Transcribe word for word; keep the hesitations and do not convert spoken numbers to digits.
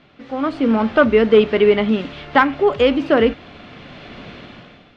कौन मंतव्य दे पारे नहीं। तांको ए विषय